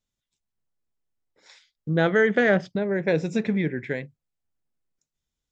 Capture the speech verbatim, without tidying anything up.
Not very fast, not very fast. It's a commuter train.